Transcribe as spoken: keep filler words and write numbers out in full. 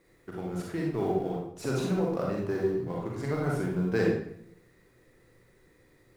보면 스크린도 뭐 진짜 치는 것도 아닌데 뭐 그렇게 생각할 수 있는데